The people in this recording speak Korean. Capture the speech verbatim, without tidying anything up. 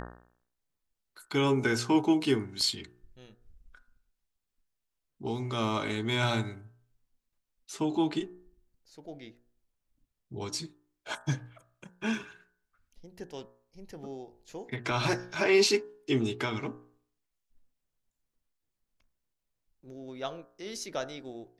그런데 소고기 음식. 음, 뭔가 애매한 소고기? 소고기. 뭐지? 힌트 더, 힌트 뭐 줘? 그러니까 한, 한식입니까, 그럼? 뭐 양, 일식 아니고